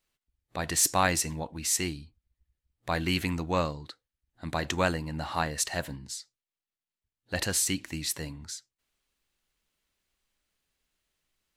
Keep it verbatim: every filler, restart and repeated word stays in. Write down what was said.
by despising what we see, by leaving the world, and by dwelling in the highest heavens. Let us seek these things.